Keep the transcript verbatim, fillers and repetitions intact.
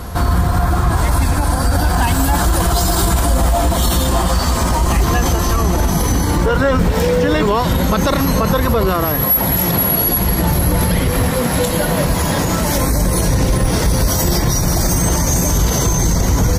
चले वो पत्थर पत्थर के पास जा रहा है।